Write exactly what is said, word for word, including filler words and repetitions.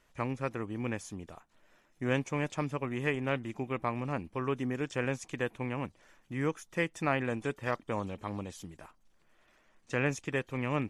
병사들을 위문했습니다. 유엔 총회 참석을 위해 이날 미국을 방문한 볼로디미르 젤렌스키 대통령은 뉴욕 스테이튼 아일랜드 대학병원을 방문했습니다. 젤렌스키 대통령은